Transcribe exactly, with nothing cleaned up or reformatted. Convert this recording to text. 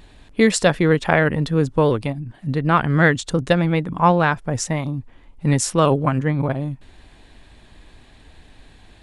Here Steffi retired into his bowl again, and did not emerge till Demi made them all laugh by saying, in his slow, wondering way,